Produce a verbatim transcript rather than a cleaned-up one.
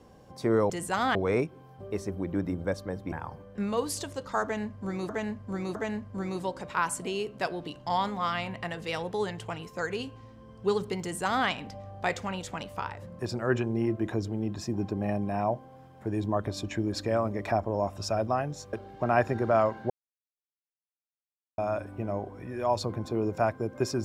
material design way is if we do the investments now. Most of the carbon removal, removal, removal capacity that will be online and available in twenty thirty will have been designed by twenty twenty-five. It's an urgent need because we need to see the demand now for these markets to truly scale and get capital off the sidelines. When I think about, uh, you know, you also consider the fact that this is